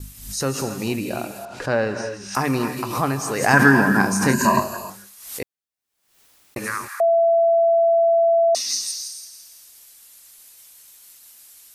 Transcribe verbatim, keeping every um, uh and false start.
social media, because, I mean, honestly, everyone has TikTok.